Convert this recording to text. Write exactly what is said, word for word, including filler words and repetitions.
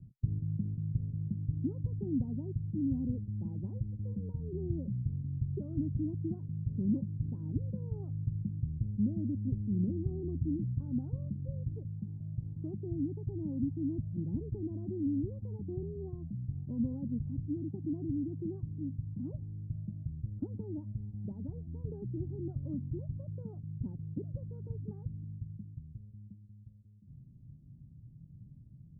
福岡県太宰府市にある太宰府天満宮。今日の主役はその参道。名物梅替え餅にあまおうスイーツ、個性豊かなお店がずらりと並ぶ賑やかな通りには、思わず立ち寄りたくなる魅力がいっぱい。今回は太宰府参道周辺のおすすめスポットをたっぷりご紹介します。